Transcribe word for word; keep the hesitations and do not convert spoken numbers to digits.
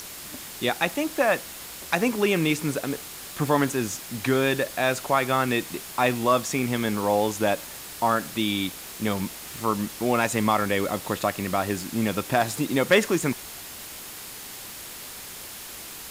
Yeah, I think that I think Liam Neeson's I mean, performance is good as Qui-Gon. It, I love seeing him in roles that aren't the, you know, for when I say modern day, of course, talking about his, you know, the past, you know, basically since